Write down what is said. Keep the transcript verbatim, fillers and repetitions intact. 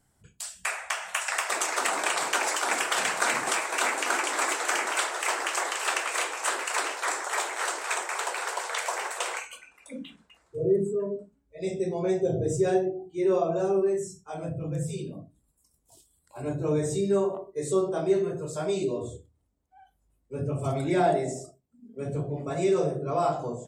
Por eso, en este momento especial, quiero hablarles a nuestros vecinos, a nuestros vecinos que son también nuestros amigos, nuestros familiares, nuestros compañeros de trabajos,